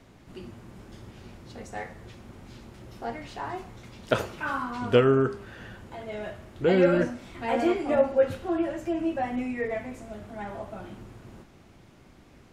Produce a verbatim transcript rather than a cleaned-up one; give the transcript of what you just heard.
Should I start? Fluttershy? Oh. Durr. I knew it. Durr. I, knew it was, I didn't know which pony it was going to be, but I knew you were going to pick something for My Little Pony.